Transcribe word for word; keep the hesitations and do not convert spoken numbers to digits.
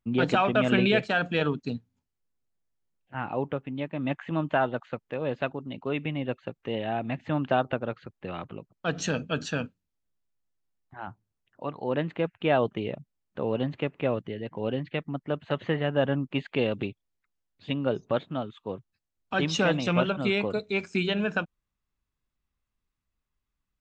India की अच्छा, out premiere of league India है। चार प्लेयर होते हैं। हाँ, आउट ऑफ इंडिया के मैक्सिमम चार रख सकते हो, ऐसा कुछ नहीं, कोई भी नहीं रख सकते, या मैक्सिमम चार तक रख सकते हो आप लोग। अच्छा अच्छा। हाँ। और ऑरेंज कैप क्या होती है? तो ऑरेंज कैप क्या होती है, देखो, ऑरेंज कैप मतलब सबसे ज्यादा रन किसके अभी, सिंगल पर्सनल स्कोर, टीम अच्छा के नहीं, अच्छा, मतलब पर्सनल कि एक स्कोर। एक सीजन में सब